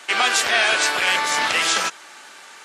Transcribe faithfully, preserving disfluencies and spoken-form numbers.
Mein Schmerz trägt nicht.